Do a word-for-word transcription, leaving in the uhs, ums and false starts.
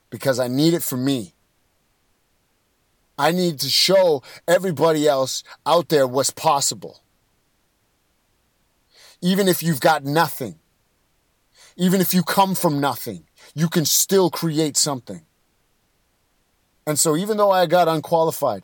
because I need it for me. I need to show everybody else out there what's possible. Even if you've got nothing, even if you come from nothing, you can still create something. And so even though I got unqualified,